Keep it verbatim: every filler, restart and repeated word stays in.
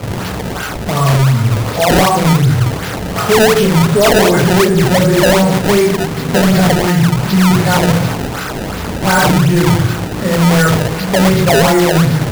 um, often coach and struggle with it because they don't take sometimes these kind of passages in their faith volumes